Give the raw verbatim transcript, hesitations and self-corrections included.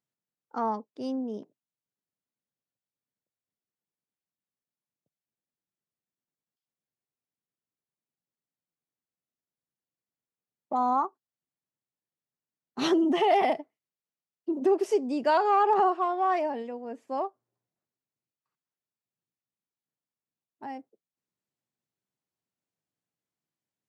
어, 끼니. 뭐? 안 돼. 근데 혹시 네가 하라 하와이 하려고 했어? 아이,